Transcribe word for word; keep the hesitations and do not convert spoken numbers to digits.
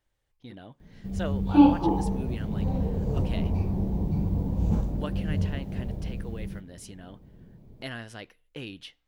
You know? So I'm watching this movie and I'm like, okay, what can I t- kind of take away from this, you know? And I was like, age.